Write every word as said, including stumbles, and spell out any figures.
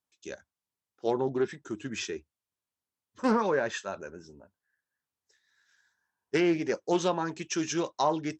ya. Pornografi kötü bir şey. O yaşlarda en azından. E gidi o zamanki çocuğu al getir.